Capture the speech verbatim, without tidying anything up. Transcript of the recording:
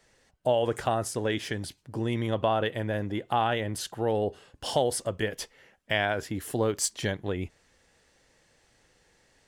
all the constellations gleaming about it, and then the eye and scroll pulse a bit as he floats gently.